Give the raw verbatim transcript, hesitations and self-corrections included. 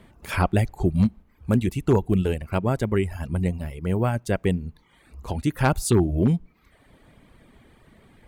คาร์บแลกคุ้มมันอยู่ที่ตัวคุณเลยนะครับว่าจะบริหารมันยังไงไม่ว่าจะเป็นของที่คาร์บสูง